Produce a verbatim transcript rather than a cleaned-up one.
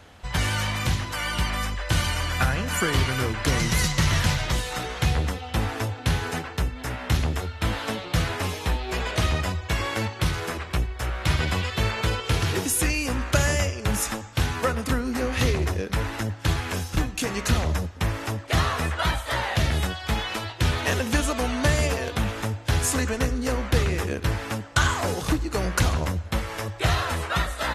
I ain't afraid of no ghosts. If you're seeing things running through your head, who can you call? Ghostbusters! An invisible man sleeping in your bed. Oh, who you gonna call?